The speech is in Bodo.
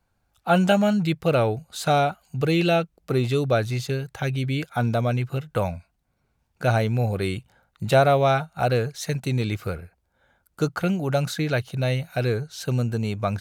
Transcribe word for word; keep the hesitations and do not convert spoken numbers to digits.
आन्डामान दिपफोराव सा ब्रै लाख ब्रैजौ बाजि सो थागिबि आन्डामानीफोर दं, गाहाय महरै जारावा आरो सेन्टिनेलीफोर, गोख्रों उदांस्री लाखिनाय आरो सोमोन्दोनि बांसिन